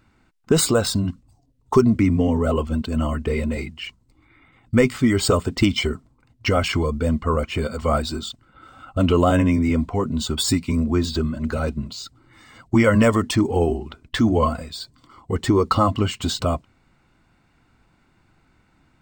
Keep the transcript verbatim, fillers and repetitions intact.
This lesson couldn't be more relevant in our day and age. Make for yourself a teacher, Joshua ben Parachia advises, underlining the importance of seeking wisdom and guidance. We are never too old, too wise, or too accomplished to stop